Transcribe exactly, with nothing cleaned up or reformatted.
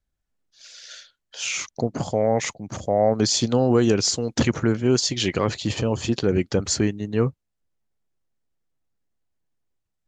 Je comprends, je comprends. Mais sinon, ouais, il y a le son Triple V aussi que j'ai grave kiffé en feat là, avec Damso et Nino.